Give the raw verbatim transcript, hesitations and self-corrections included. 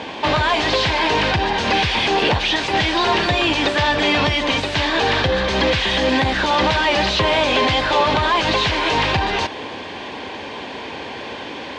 Я вже встигла в них задивитися, не ховай очей, не ховай очей.